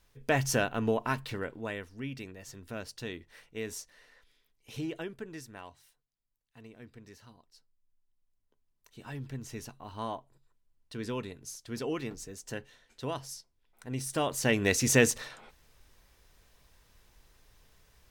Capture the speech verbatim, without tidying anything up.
better and more accurate way of reading this in verse two is he opened his mouth and he opened his heart. He opens his heart to his audience, to his audiences, to, to us. And he starts saying this. He says,